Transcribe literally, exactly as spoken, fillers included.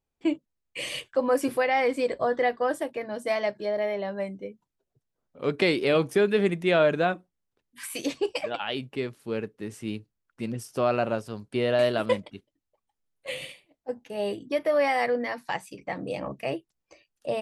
Como si fuera a decir otra cosa que no sea la piedra de la mente. Ok, eh, opción definitiva, ¿verdad? Sí. Ay, qué fuerte, sí. Tienes toda la razón. Piedra de la mente. Ok, yo te voy a dar una fácil también, ¿ok?